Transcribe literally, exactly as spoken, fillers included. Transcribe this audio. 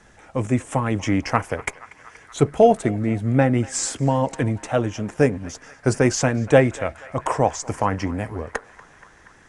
of the five G traffic, supporting these many smart and intelligent things as they send data across the five G network.